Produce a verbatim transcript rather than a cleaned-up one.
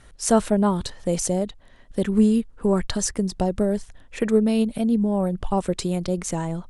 "Suffer not," they said, "that we, who are Tuscans by birth, should remain any more in poverty and exile.